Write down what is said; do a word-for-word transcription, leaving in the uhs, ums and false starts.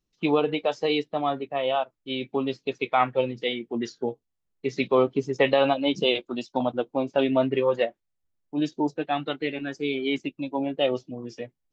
कि वर्दी का सही इस्तेमाल दिखाए यार, कि पुलिस कैसे काम करनी चाहिए, पुलिस को किसी को किसी से डरना नहीं चाहिए, पुलिस को मतलब कौन सा भी मंत्री हो जाए, पुलिस को उस पर काम करते रहना चाहिए, यही सीखने को मिलता है उस मूवी से।